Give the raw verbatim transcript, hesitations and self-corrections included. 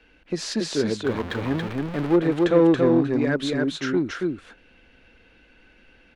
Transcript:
His sister, His sister had gone to him, him and would have, would told, have told him the absolute, absolute truth. truth.